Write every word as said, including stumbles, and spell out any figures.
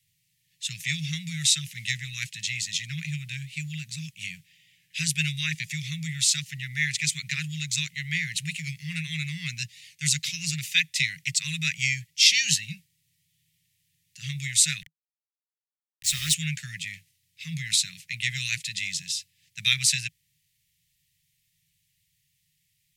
So if you'll humble yourself and give your life to Jesus, you know what he will do? He will exalt you. Husband and wife, if you'll humble yourself in your marriage, guess what? God will exalt your marriage. We could go on and on and on. There's a cause and effect here. It's all about you choosing to humble yourself. So I just want to encourage you, humble yourself and give your life to Jesus. The Bible says that